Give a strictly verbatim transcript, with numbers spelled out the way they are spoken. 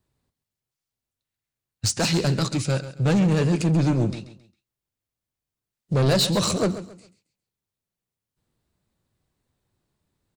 أستحي أن أقف بين يديك بذنوبي، ملاش مخرج